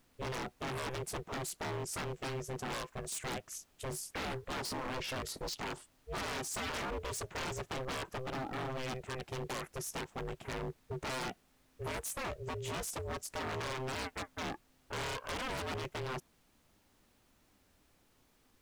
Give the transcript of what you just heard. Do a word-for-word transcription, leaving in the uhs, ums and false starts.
you know, being able to postpone some things until after the strikes. Just uh, buy some more shirts and stuff. Yeah, so I wouldn't be surprised if they left a little early and kind of came back to stuff when they can. But that's the, the gist of what's going on there. Uh, I don't have anything else.